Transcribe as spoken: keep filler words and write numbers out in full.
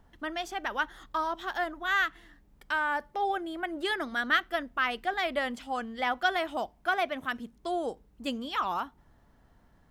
มันไม่ใช่แบบว่าอ๋อเผอิญว่าตู้นี้มันยื่นออกมามากเกินไปก็เลยเดินชนแล้วก็เลยหกก็เลยเป็นความผิดตู้อย่างนี้หรอ